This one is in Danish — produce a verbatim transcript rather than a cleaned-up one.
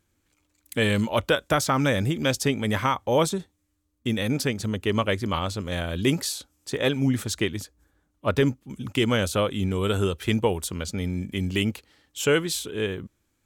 Øhm, og der, der samler jeg en hel masse ting, men jeg har også en anden ting, som jeg gemmer rigtig meget, som er links til alt muligt forskelligt. Og dem gemmer jeg så i noget, der hedder Pinboard, som er sådan en, en link-service, øh,